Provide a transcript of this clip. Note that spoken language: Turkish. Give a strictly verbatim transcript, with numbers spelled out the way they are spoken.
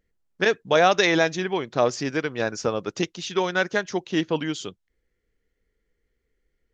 Ve bayağı da eğlenceli bir oyun. Tavsiye ederim yani sana da. Tek kişi de oynarken çok keyif alıyorsun.